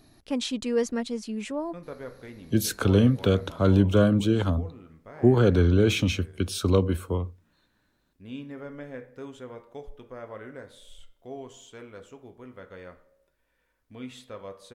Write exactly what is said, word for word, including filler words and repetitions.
Can she do as much as usual? It's claimed that Halil Ibrahim Ceyhan, who had a relationship with Sıla before, nii nevemehed tõusevad kohtupäeval üles koos selle sugupõlvega ja mõistavad